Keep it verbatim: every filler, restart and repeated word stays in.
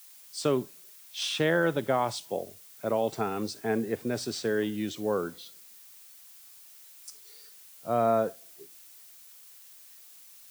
So share the gospel at all times, and if necessary, use words. Uh,